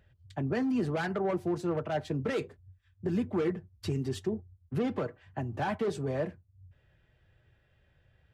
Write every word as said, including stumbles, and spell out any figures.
And when these van der Waals forces of attraction break, the liquid changes to vapor. And that is where